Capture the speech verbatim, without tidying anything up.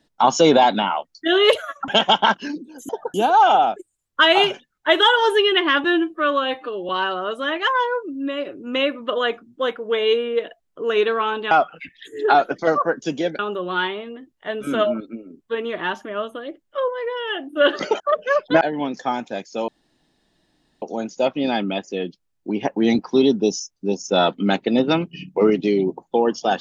I'll say that now. Really? Yeah. I I thought it wasn't gonna happen for like a while. I was like, oh, may, maybe, but like like way later on down uh, uh, for, for to give down the line. And so mm-hmm. when you asked me, I was like, oh my god. Not everyone's context. So when Stephanie and I messaged, we ha- we included this this uh, mechanism where we do forward slash